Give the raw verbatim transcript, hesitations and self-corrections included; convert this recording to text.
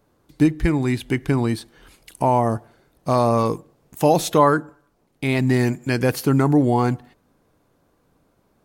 big penalties, big penalties are uh, false start, and then that's their number one.